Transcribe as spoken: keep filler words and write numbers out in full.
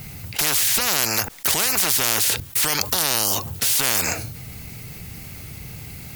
His Son cleanses us from all sin.